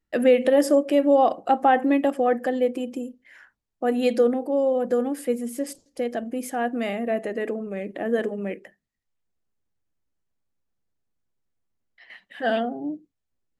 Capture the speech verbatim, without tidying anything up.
Waitress होके वो apartment afford कर लेती थी। और ये दोनों को दोनों फिजिसिस्ट थे, तब भी साथ में रहते थे, रूममेट, एज अ रूममेट। हाँ।